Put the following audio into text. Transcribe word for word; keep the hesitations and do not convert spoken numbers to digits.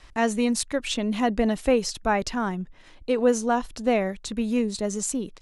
As the inscription had been effaced by time, it was left there to be used as a seat.